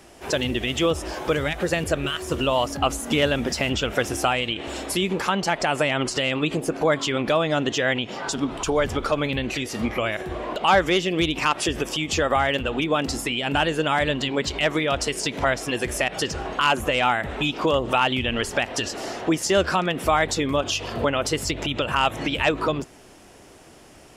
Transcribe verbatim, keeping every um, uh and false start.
on individuals, but it represents a massive loss of skill and potential for society. So you can contact As I Am today and we can support you in going on the journey to, towards becoming an inclusive employer. Our vision really captures the future of Ireland that we want to see, and that is an Ireland in which every autistic person is accepted as they are, equal, valued and respected. We still comment far too much when autistic people have the outcomes